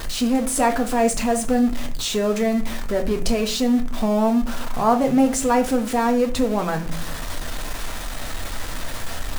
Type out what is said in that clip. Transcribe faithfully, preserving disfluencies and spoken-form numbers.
She had sacrificed husband, children, reputation, home, all that makes life of value to woman.